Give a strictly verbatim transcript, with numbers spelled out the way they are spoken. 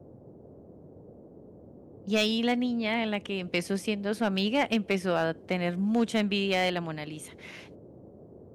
Y ahí la niña, en la que empezó siendo su amiga, empezó a tener mucha envidia de la Mona Lisa.